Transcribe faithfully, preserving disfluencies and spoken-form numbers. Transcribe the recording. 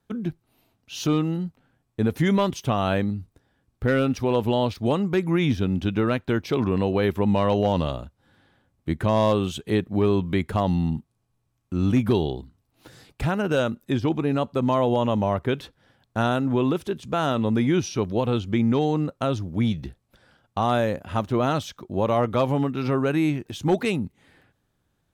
Soon, in a few months' time, parents will have lost one big reason to direct their children away from marijuana, because it will become legal. Canada is opening up the marijuana market and will lift its ban on the use of what has been known as weed. I have to ask what our government is already smoking.